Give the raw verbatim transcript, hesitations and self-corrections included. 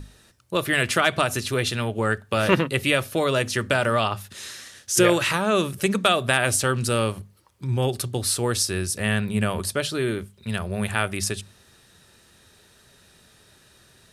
Well, if you're in a tripod situation, it will work, but if you have four legs, you're better off. So yeah. have think about that as terms of multiple sources, and you know, especially you know when we have these situations.